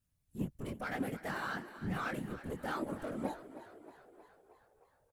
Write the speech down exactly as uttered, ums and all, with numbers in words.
இப்படி படம் எடுத்தா நாடு இப்படித்தான் உருப்படுமோ?